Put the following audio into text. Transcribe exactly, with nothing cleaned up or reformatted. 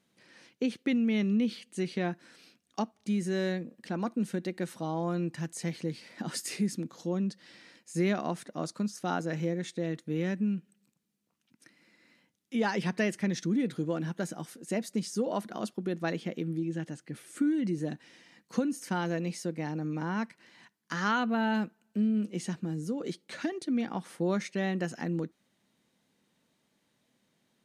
Ich bin mir nicht sicher, ob diese Klamotten für dicke Frauen tatsächlich aus diesem Grund sehr oft aus Kunstfaser hergestellt werden. Ja, ich habe da jetzt keine Studie drüber und habe das auch selbst nicht so oft ausprobiert, weil ich ja eben, wie gesagt, das Gefühl dieser Kunstfaser nicht so gerne mag. Aber mh, ich sag mal so, ich könnte mir auch vorstellen, dass ein Motiv